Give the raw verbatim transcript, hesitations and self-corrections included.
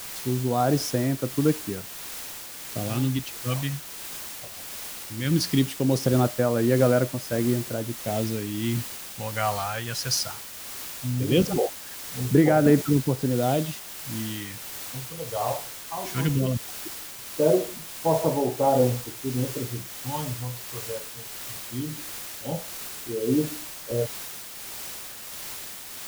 Usuário e senha, tá tudo aqui, ó. Tá lá no GitHub. O mesmo script que eu mostrei na tela aí, a galera consegue entrar de casa aí, logar lá e acessar. Beleza? Muito bom. Muito Obrigado bom. aí pela oportunidade. E... Muito legal. Show de bola. Espero que possa voltar aí no futuro em outras edições, outros projetos nesse sentido, né? E aí, é...